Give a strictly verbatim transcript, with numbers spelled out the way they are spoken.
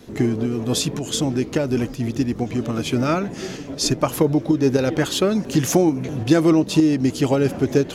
Que dans six pour cent des cas de l'activité des pompiers au plan national, c'est parfois beaucoup d'aide à la personne qu'ils font bien volontiers mais qui relèvent peut-être